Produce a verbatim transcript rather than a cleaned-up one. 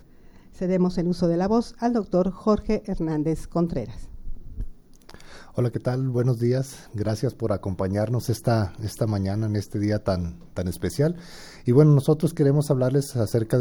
Cedemos el uso de la voz al doctor Jorge Hernández Contreras. Hola, ¿qué tal? Buenos días. Gracias por acompañarnos esta, esta mañana en este día tan, tan especial. Y bueno, nosotros queremos hablarles acerca de